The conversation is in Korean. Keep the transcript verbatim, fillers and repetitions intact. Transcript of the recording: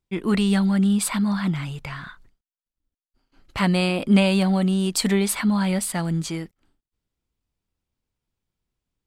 우리 영혼이 사모하나이다. 밤에 내 영혼이 주를 사모하여 싸운즉